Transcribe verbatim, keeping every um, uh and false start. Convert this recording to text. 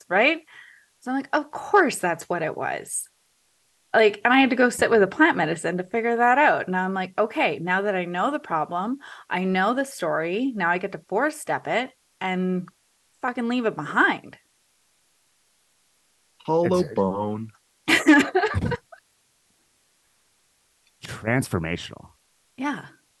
right? So I'm like, of course that's what it was. Like, and I had to go sit with a plant medicine to figure that out. Now I'm like, okay, now that I know the problem, I know the story, now I get to four step it and fucking leave it behind. Hollow bone. Transformational. Yeah.